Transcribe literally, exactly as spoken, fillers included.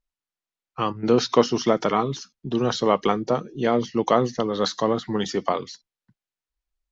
A ambdós cossos laterals, d'una sola planta, hi ha els locals de les escoles municipals.